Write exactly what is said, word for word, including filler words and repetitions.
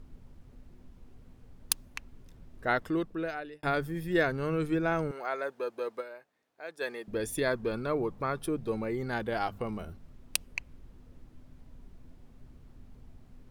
Kaklo kple aliha vivia nyɔnuvi la ŋu ale gbegbe be edze nɛ gbe sia gbe ne wòkpã tso dome yina ɖe aƒeme.